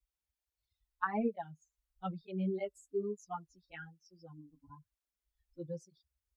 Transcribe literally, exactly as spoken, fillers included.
All das habe ich in den letzten zwanzig Jahren zusammengebracht, sodass ich